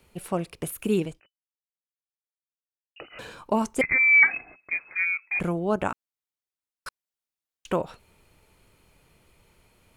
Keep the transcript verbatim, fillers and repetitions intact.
folk beskrivit. Och att det råda. Förstå.